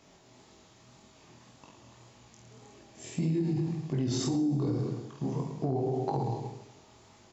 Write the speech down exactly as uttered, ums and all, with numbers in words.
фильм прислуга в окко